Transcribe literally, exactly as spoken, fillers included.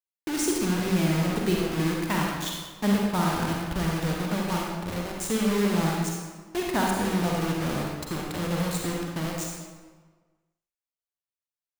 He was sitting on a nail on the big blue couch, and the firelight played over her white bearded silvery lines and cast a lovely glow to over her sweet face.